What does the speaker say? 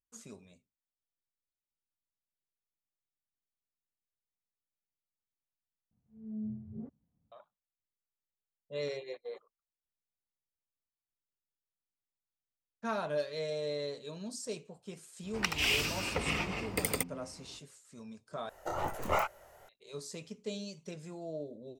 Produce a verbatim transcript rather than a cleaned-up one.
filme. É, cara, é, eu não sei, porque filme, eu, nossa, eu sou muito ruim para assistir filme, cara. Eu sei que tem, teve o,